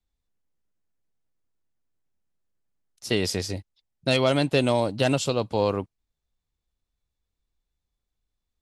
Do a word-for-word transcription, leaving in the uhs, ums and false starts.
Sí, sí, sí. No, igualmente no, ya no solo por